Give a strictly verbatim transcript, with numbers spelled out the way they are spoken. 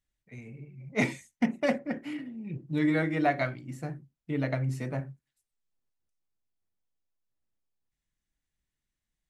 Eh, Yo creo que la camisa, que la camiseta.